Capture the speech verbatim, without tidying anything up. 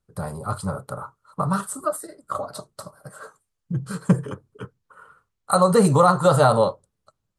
第二、秋菜だったら。まあ、松田聖子はちょっとねあの、ぜひご覧ください。あの、